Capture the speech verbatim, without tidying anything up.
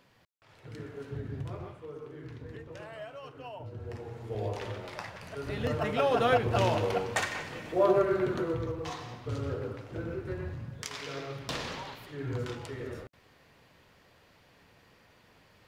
Det är lite glada ut då.